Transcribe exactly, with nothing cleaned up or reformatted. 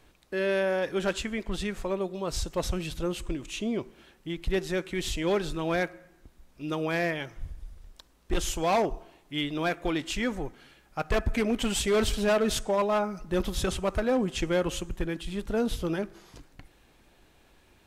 É, eu já tive, inclusive, falando algumas situações de trânsito com o Niltinho, e queria dizer que os senhores não é, não é pessoal e não é coletivo, até porque muitos dos senhores fizeram escola dentro do sexto Batalhão e tiveram o subtenente de trânsito, né?